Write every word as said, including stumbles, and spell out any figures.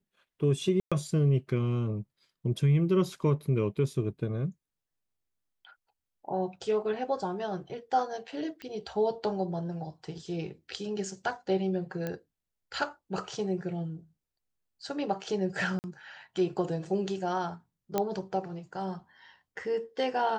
또 시기였으니까 엄청 힘들었을 것 같은데 어땠어, 그때는? 어, 기억을 해보자면, 일단은 필리핀이 더웠던 건 맞는 것 같아. 이게 비행기에서 딱 내리면 그, 탁 막히는 그런, 숨이 막히는 그런 게 있거든. 공기가 너무 덥다 보니까. 그때가